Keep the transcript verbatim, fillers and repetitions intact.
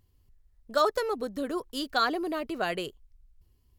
గౌతమ బుద్ధుడు ఈ కాలమునాటి వాడే.